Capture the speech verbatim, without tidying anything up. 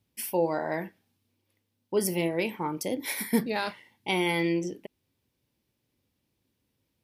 for was very haunted. Yeah. And